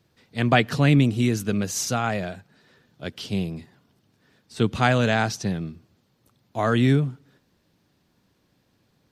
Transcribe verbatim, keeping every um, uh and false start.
and by claiming he is the Messiah, a king. So Pilate asked him, "Are you